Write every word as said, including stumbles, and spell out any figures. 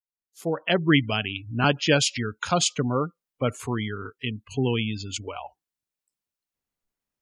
for everybody, not just your customer, but for your employees as well.